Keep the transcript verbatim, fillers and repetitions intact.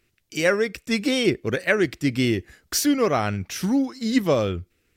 Eric D G oder Eric D G, Xynoran, True Evil,